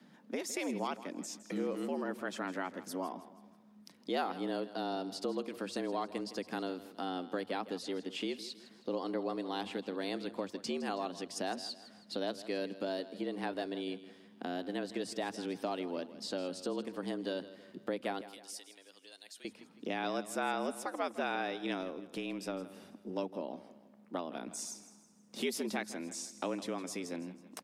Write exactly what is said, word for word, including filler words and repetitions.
They have Sammy Watkins, who mm-hmm. a former first-round draft pick as well. Yeah, you know, um, still looking for Sammy Watkins to kind of uh, break out this year with the Chiefs. A little underwhelming last year with the Rams. Of course, the team had a lot of success, so that's good, but he didn't have that many, uh, didn't have as good a stats as we thought he would. So still looking for him to break out in Kansas City. Maybe he'll do that next week. Yeah, let's, uh, let's talk about the, you know, games of local relevance. Houston Texans, oh and two on the season.